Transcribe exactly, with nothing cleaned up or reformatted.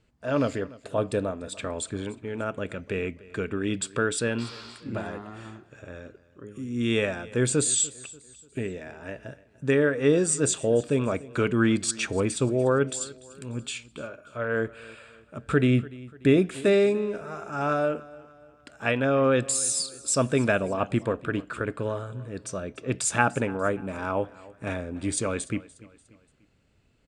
I don't know if you're plugged in on this, Charles, because you're not like a big Goodreads person, but uh, really? yeah, there's this, yeah, there is this whole thing like Goodreads Choice Awards, which uh, are a pretty big thing. Uh, I know it's something that a lot of people are pretty critical on. It's like, it's happening right now, and you see all these people